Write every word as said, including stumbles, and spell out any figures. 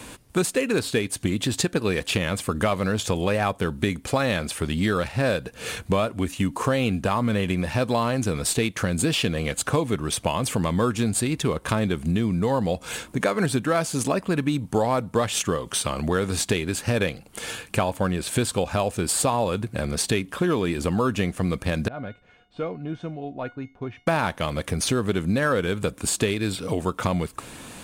The State of the State speech is typically a chance for governors to lay out their big plans for the year ahead. But with Ukraine dominating the headlines and the state transitioning its COVID response from emergency to a kind of new normal, the governor's address is likely to be broad brushstrokes on where the state is heading. California's fiscal health is solid, and the state clearly is emerging from the pandemic. So Newsom will likely push back on the conservative narrative that the state is overcome with